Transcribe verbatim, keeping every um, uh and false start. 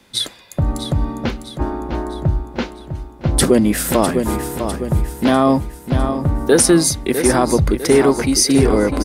twenty-five. Now, now, this is if you have a potato P C or a